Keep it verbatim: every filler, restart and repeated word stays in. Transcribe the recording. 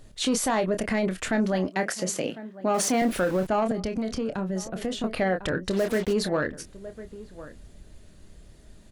She sighed with a kind of trembling ecstasy, while Sanford, with all the dignity of his official character, delivered these words.